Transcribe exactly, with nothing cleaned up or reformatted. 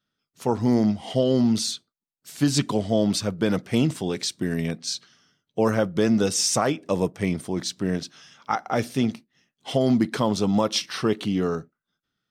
for whom homes, physical homes, have been a painful experience or have been the site of a painful experience, I, I think home becomes a much trickier